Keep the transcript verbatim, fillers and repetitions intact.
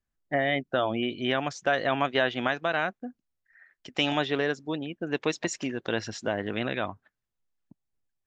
É, então, e, e é uma cidade, é uma viagem mais barata, que tem umas geleiras bonitas. Depois pesquisa por essa cidade, é bem legal.